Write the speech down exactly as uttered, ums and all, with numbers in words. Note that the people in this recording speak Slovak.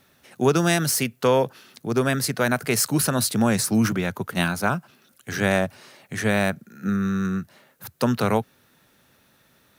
Uvedomujem si to, uvedomujem si to aj na takej skúsenosti mojej služby ako kňaza, že, že mm, v tomto roku